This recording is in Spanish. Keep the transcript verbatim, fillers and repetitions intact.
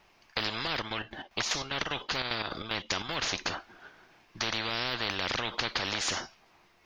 El mármol es una roca metamórfica, derivada de la roca caliza.